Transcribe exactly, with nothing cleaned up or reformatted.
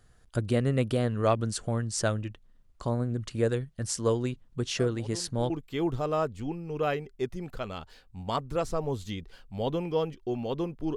Again and again Robin's horn sounded, calling them together, and slowly but surely his small Keodhala, June Nurain এতিমখানা, মাদ্রাসা মসজিদ, মদনগঞ্জ ও মদনপুর